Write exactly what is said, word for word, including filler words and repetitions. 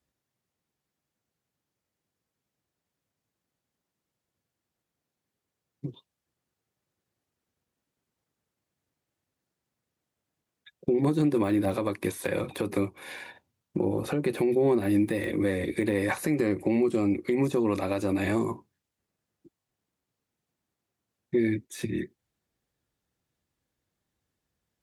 공모전도 많이 나가봤겠어요. 저도 뭐 설계 전공은 아닌데 왜 의뢰 학생들 공모전 의무적으로 나가잖아요. 그치.